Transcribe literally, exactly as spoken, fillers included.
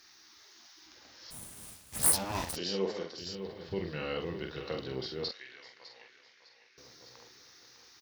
тренировка в форме аэробика кардиосвязка.